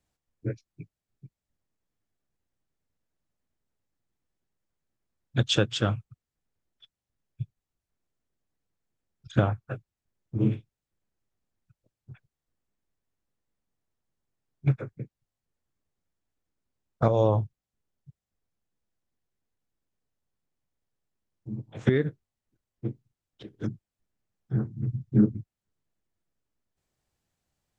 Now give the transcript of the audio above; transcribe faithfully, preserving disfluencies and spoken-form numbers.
अच्छा अच्छा। अच्छा। हम्म। ओ। फिर।